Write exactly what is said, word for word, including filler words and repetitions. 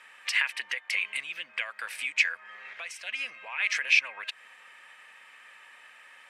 have to dictate an even darker future by studying why traditional ret-